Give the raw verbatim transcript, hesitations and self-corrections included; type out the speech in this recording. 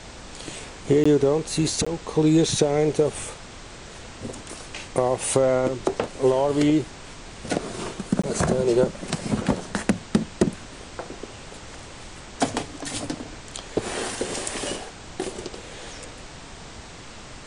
Here you don't see so clear signs of of uh, larvae. Let's turn it up.